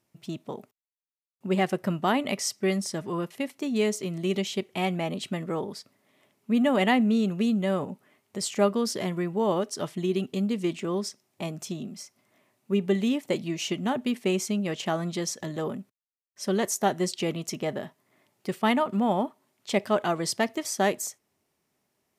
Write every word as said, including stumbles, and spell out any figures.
people. We have a combined experience of over fifty years in leadership and management roles. We know, and I mean we know, the struggles and rewards of leading individuals and teams. We believe that you should not be facing your challenges alone. So let's start this journey together. To find out more, check out our respective sites